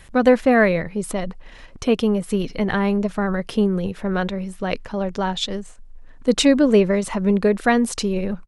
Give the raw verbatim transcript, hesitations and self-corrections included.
"Brother Farrier," he said, taking a seat and eyeing the farmer keenly from under his light-colored lashes, "the true believers have been good friends to you,